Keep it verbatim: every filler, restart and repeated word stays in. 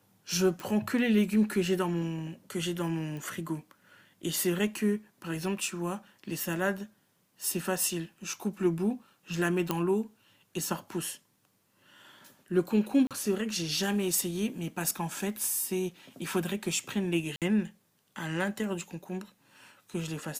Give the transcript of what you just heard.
je prends que les légumes que j'ai dans mon, que j'ai dans mon frigo. Et c'est vrai que, par exemple, tu vois, les salades, c'est facile. Je coupe le bout, je la mets dans l'eau et ça repousse. Le concombre, c'est vrai que j'ai jamais essayé, mais parce qu'en fait, c'est, il faudrait que je prenne les graines à l'intérieur du concombre, que je les fasse